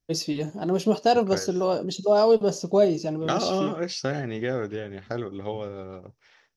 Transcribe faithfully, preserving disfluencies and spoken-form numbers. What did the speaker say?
كويس فيها. انا مش محترف، بس اللي كويس. هو مش اللي هو قوي، بس كويس يعني، اه بمشي اه فيها. قشطة يعني، جامد يعني، حلو اللي هو